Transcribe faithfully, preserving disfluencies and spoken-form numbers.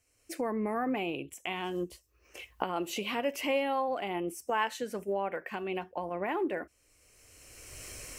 were mermaids, and um, she had a tail and splashes of water coming up all around her.